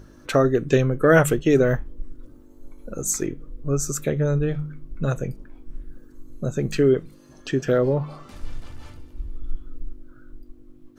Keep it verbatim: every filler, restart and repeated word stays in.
target demographic either. Let's see, what's this guy gonna do? Nothing. Nothing too too terrible.